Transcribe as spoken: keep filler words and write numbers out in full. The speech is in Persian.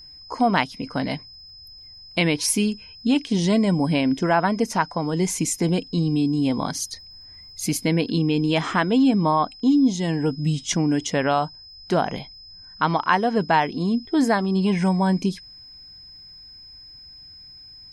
کمک میکنه. ام اچ سی یک ژن مهم تو روند تکامل سیستم ایمنی ماست. سیستم ایمنی همه ما این ژن رو بیچون و چرا داره. اما علاوه بر این تو زمینه رمانتیک